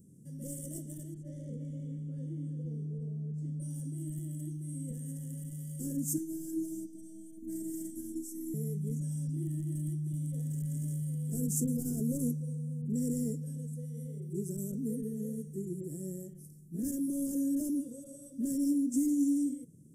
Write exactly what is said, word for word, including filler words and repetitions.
मेरे घर से परियों को छिपा मिलती है, हर सवालों को मेरे घर से गिज़ा मिलती है, हर सवालों को मेरे घर से गिज़ा मिलती है। मैं मुअल्लम मैं इंजीर